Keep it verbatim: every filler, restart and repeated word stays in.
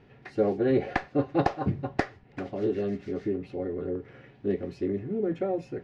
So, but anyway, I'll hug them, you know, feed them soy or whatever. And they come see me. Oh, my child's sick.